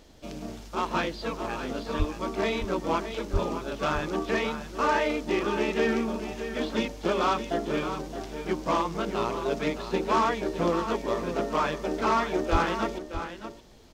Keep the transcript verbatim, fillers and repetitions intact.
A high silk hat, a silver cane, a watch, a coat, a diamond chain. Hi, diddly-doo, you sleep till after two. You promenade a big cigar, you tour the world in a private car, you dine up, you dine up.